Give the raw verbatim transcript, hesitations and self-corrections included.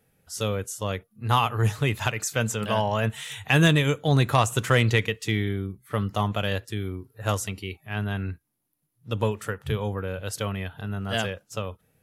So it's like not really that expensive no. at all. And and then it only costs the train ticket to from Tampere to Helsinki, and then the boat trip to over to Estonia, and then that's yeah. it. So